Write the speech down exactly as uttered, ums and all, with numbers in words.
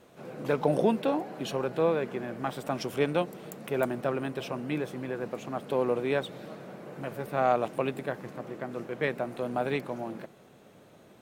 del conjunto y sobre todo de quienes más están sufriendo, que lamentablemente son miles y miles de personas todos los días, merced a las políticas que está aplicando el P P, tanto en Madrid como en Cataluña.